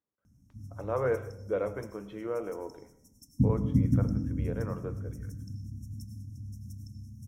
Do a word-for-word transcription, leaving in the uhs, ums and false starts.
Halaber, Garapen Kontseilua legoke, hots gizarte zibilaren ordezkariak.